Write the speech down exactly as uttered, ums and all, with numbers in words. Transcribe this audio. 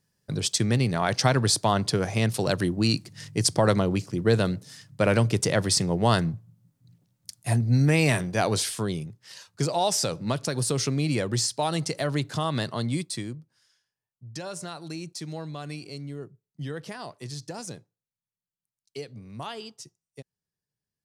and there's too many now. I try to respond to a handful every week. It's part of my weekly rhythm, but I don't get to every single one. And man, that was freeing. Because also, much like with social media, responding to every comment on YouTube does not lead to more money in your, your account. It just doesn't. It might.